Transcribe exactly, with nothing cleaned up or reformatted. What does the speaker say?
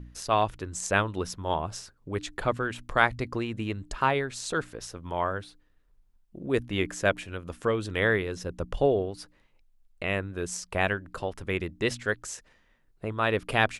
soft and soundless moss, which covers practically the entire surface of Mars, with the exception of the frozen areas at the poles and the scattered cultivated districts. They might have captured